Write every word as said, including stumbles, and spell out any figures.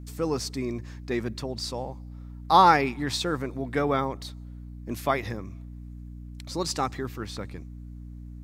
Philistine, David told Saul. I, your servant, will go out and fight him. So let's stop here for a second.